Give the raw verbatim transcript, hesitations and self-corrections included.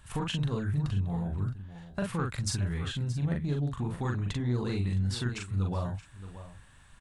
Fortune teller hinted, moreover, that for a consideration he might be able to afford material aid in the search for the well.